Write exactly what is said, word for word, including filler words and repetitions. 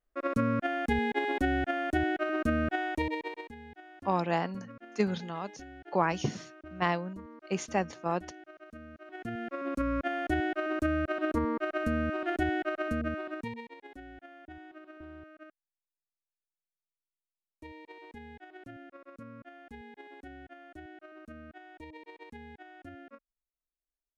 Oren, diwrnod, gwaith, mewn, eisteddfod.